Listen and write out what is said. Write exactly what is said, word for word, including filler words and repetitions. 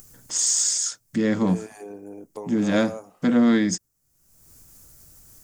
Viejo, Eh, yo ya, ponga. pero es